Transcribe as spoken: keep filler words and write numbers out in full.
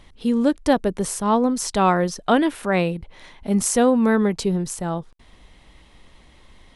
He looked up at the solemn stars, unafraid, and so murmured to himself,